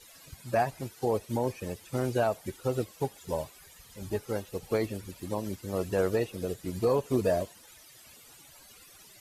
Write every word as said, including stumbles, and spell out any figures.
back and forth motion. It turns out, because of Hooke's law and differential equations, which you don't need to know the derivation, but if you go through that,